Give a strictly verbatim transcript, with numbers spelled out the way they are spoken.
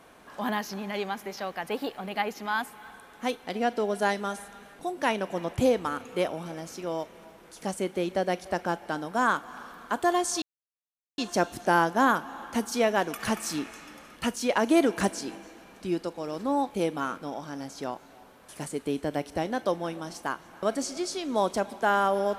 お話になりますでしょうか。ぜひお願いします。はい、ありがとうございます。今回のこのテーマでお話を聞かせていただきたかったのが、新しいチャプターが立ち上がる価値、立ち上げる価値というところのテーマのお話を聞かせていただきたいなと思いました。私自身もチャプターを